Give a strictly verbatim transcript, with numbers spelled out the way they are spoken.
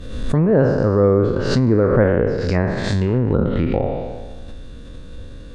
From this arose a singular prejudice against New England people.